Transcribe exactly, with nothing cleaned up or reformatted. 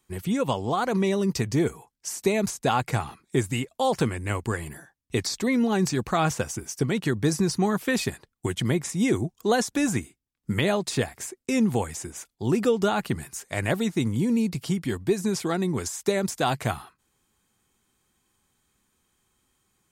And if you have a lot of mailing to do, Stamps dot com is the ultimate no-brainer. It streamlines your processes to make your business more efficient, which makes you less busy. Mail checks, invoices, legal documents, and everything you need to keep your business running with Stamps dot com.